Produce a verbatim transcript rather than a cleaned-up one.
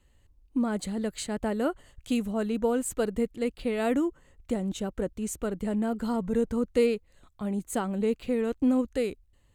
माझ्या लक्षात आलं की व्हॉलीबॉल स्पर्धेतले खेळाडू त्यांच्या प्रतिस्पर्ध्यांना घाबरत होते आणि चांगले खेळत नव्हते.